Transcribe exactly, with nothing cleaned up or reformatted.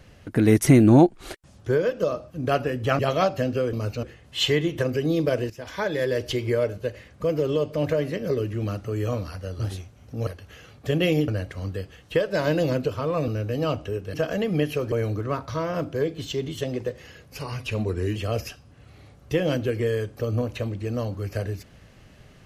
글레체노 베더 나데 장자가 텐저 마서 셰리 텐저 니바레서 할레레 제기어데 건도 로 동차이생로 주마도 요마다라시 뭐데 근데 이는 좋은데 제가 아는 것도 하려는 내가 되대 자 아니 메소 고용 그러면 아 배기 셰리 생기대 사 전부 내셔서 대한 저게 또 전부 지나온 거 잘해